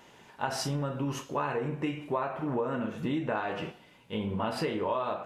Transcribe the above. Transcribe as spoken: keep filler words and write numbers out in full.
acima dos quarenta e quatro anos de idade. Em Maceió,